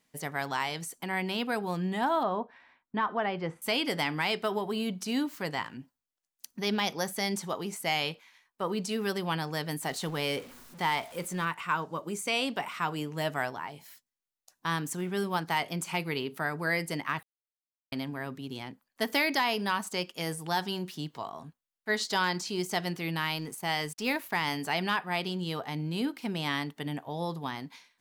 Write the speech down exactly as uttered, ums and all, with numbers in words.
of our lives. And our neighbor will know not what I just say to them, right? But what will you do for them? They might listen to what we say, but we do really want to live in such a way that it's not how what we say, but how we live our life. Um, so we really want that integrity for our words and actions, and we're obedient. The third diagnostic is loving people. First John two, seven through nine says, "Dear friends, I am not writing you a new command, but an old one,